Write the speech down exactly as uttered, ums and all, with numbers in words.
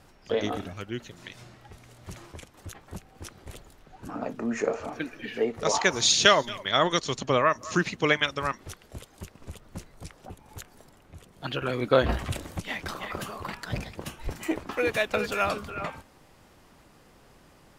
I gave you the Hadouken me. Man, I bouger, fam. That scared the shit out of me, man. I got to the top of the ramp. Three people aiming at the ramp. Angelo, we're going. Yeah, go, go, go, go, go, go. The guy turns around.